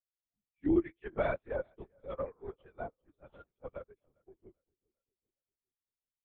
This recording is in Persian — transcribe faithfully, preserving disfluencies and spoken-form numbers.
جوری که بعضی از دختران رژ لب میزنن سببشون بزرگ